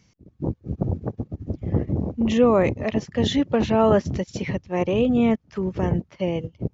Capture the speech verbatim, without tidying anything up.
джой расскажи пожалуйста стихотворение ту ван тель